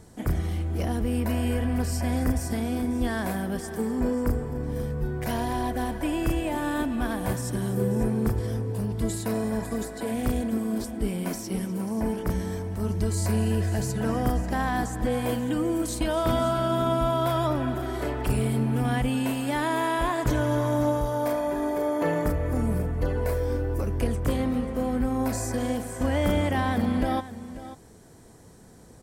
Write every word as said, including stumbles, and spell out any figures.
Y a vivir nos enseñabas tú, cada día más aún, con tus ojos llenos de ese amor, por dos hijas locas de ilusión. ¿Qué no haría yo porque el tiempo no se fuera? No.